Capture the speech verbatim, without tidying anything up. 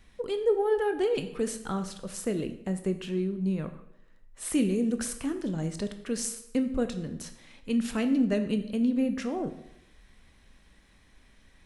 "Who in the world are they?" Chris asked of Silly as they drew near. Silly looked scandalized at Chris' impertinence in finding them in any way droll.